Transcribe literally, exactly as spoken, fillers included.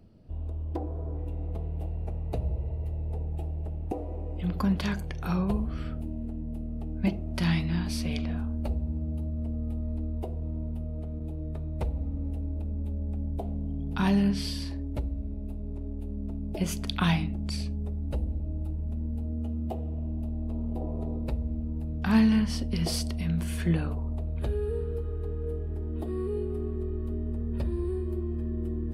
Nimm Kontakt auf mit deiner Seele. Alles ist eins. Alles ist im Flow.